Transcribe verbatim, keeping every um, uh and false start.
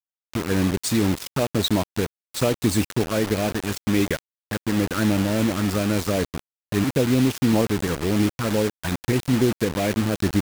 Beziehungsstatus machte, zeigte sich Coray gerade erst mega happy mit einer neuen an seiner Seite. Den italienischen Model Veronica Loy, ein Kirchenbild der beiden hatte die